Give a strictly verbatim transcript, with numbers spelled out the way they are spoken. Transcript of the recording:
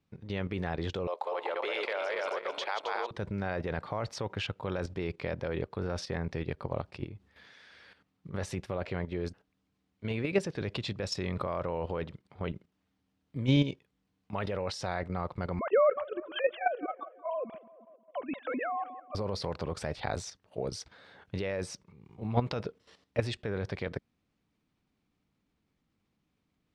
ilyen bináris dolog, hogy a béke az a csáború, tehát ne legyenek harcok, és akkor lesz béke, de hogy akkor az azt jelenti, hogy akkor valaki veszít, valaki meggyőz. Még végezetül egy kicsit beszéljünk arról, hogy, hogy mi Magyarországnak, meg a magyar katolikus egyháznak a viszonya az orosz ortodox egyházhoz. Ugye ez, mondtad, ez is például érdekes.